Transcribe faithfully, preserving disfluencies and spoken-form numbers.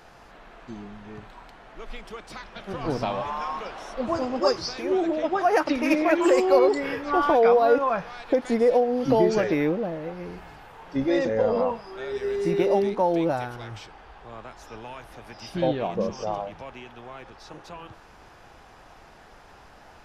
Looking to attack the cross in numbers. 喂喂，屌！喂呀，屌你個錯位，佢自己安高啊！屌你，自己死啊！自己安高㗎。黐人！